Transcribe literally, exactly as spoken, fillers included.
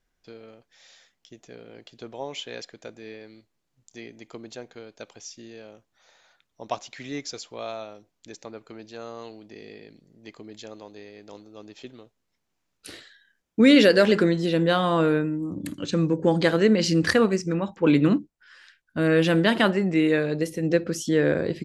te, qui te, qui te branche et est-ce que tu as des, des, des comédiens que tu apprécies en particulier, que ce soit des stand-up comédiens ou des, des comédiens dans des, dans, dans des films? Oui, j'adore les comédies, j'aime bien, euh, j'aime beaucoup en regarder, mais j'ai une très mauvaise mémoire pour les noms. Euh, j'aime bien regarder des, euh, des stand-up aussi, euh,